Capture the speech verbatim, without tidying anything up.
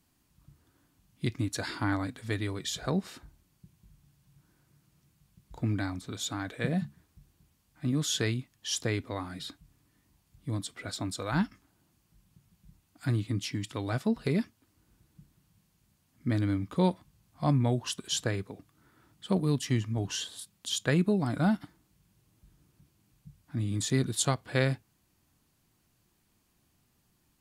you'd need to highlight the video itself, come down to the side here, and you'll see stabilize. You want to press onto that, and you can choose the level here, minimum cut or most stable. So we'll choose most stable like that, and you can see at the top here